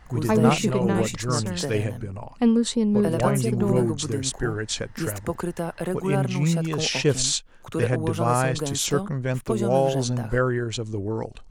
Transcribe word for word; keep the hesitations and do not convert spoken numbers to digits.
We did not know what journeys they had been on, what winding roads their spirits had traveled, what ingenious shifts they had devised to circumvent the walls and barriers of the world.